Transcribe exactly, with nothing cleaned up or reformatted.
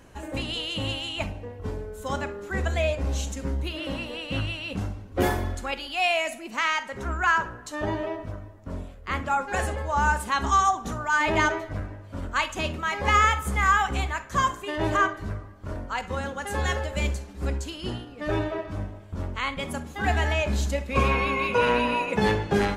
Fee for the privilege to pee. Twenty years we've had the drought, and our reservoirs have all dried up. I take my baths now in a coffee cup. I boil what's left of it for tea, and it's a privilege to pee.